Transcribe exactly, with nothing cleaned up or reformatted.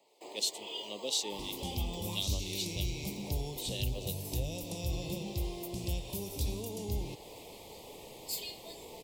Kezdtünk volna beszélni, utána néztem a szervezetet.